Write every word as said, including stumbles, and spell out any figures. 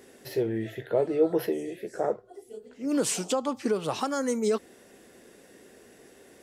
ser vivificado e eu vou ser vivificado. 이거는 숫자도 필요 없어. 하나님이 역